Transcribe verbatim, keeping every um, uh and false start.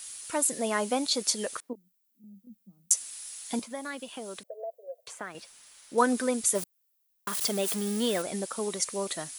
Presently I ventured to look forward, and then I beheld the loveliest sight, one glimpse of after make me kneel in the coldest water.